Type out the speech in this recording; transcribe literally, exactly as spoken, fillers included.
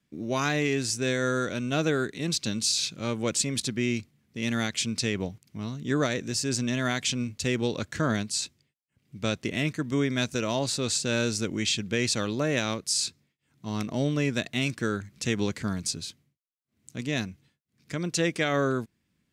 why is there another instance of what seems to be the interaction table? Well, you're right, this is an interaction table occurrence, but the anchor buoy method also says that we should base our layouts on only the anchor table occurrences. Again, come and take our